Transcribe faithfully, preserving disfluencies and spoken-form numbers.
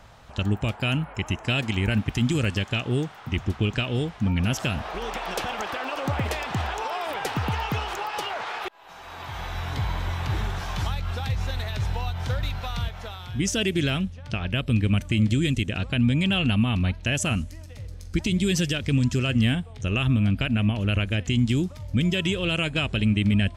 Terlupakan ketika giliran petinju Raja K O dipukul K O mengenaskan. Bisa dibilang, tak ada penggemar tinju yang tidak akan mengenal nama Mike Tyson. Petinju yang sejak kemunculannya telah mengangkat nama olahraga tinju menjadi olahraga paling diminati